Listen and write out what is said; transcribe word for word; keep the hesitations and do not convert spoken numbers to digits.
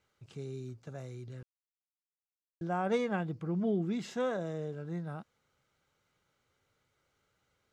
che i trailer. L'arena di Promovies, eh, l'arena